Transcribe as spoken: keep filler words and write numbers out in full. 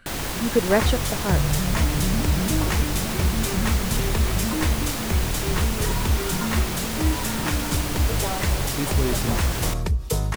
You could retch up the heart. This way is not.